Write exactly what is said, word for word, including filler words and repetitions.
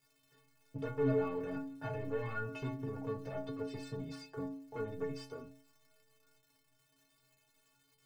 Dopo la laurea arrivò anche il primo contratto professionistico con il Bristol.